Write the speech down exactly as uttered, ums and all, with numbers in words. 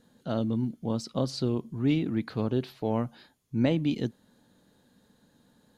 album was also re-recorded for "Maybe a